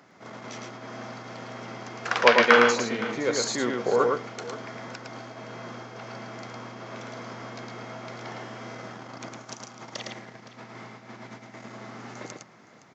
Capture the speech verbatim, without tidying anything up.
Plug it into the P S two port.